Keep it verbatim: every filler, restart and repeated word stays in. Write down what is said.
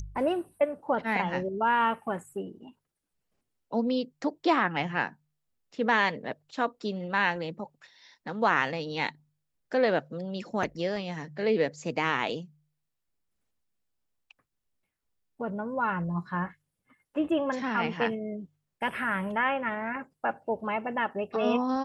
อันนี้เป็นขวดใช่ใสค่ะหรือว่าขวดสีโอ้มีทุกอย่างเลยค่ะที่บ้านแบบชอบกินมากเลยพวกน้ำหวานอะไรเงี้ยก็เลยแบบมันมีขวดเยอะไงค่ะก็เลยแบบเสียดายขวดน้ำหวานเนาะคะจริงๆมันใช่ทำเป็ค่ะนกระถางได้นะแบบปลูกไม้ประดับเลอ๋อ็ก